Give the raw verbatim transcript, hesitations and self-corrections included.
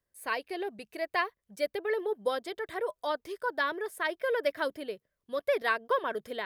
Cycle ବିକ୍ରେତା ଯେତେବେଳେ ମୋ ବଜେଟଠାରୁ ଅଧିକ ଦାମ୍‌ର ସାଇକେଲ ଦେଖାଉଥିଲେ, ମୋତେ ରାଗ ମାଡ଼ୁଥିଲା।